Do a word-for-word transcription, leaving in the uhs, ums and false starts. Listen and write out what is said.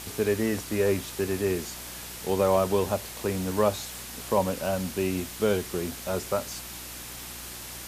that it is the age that it is, although I will have to clean the rust from it and the verdigris, as that's